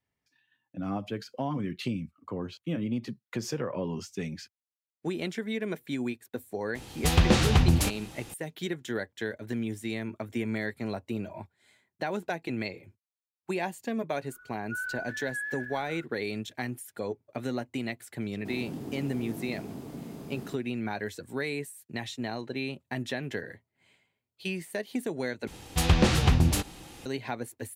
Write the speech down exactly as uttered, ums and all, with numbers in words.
and objects, along with your team, of course. You know, you need to consider all those things. We interviewed him a few weeks before he officially became executive director of the Museum of the American Latino. That was back in May. We asked him about his plans to address the wide range and scope of the Latinx community in the museum, including matters of race, nationality, and gender. He said he's aware of the really have a specific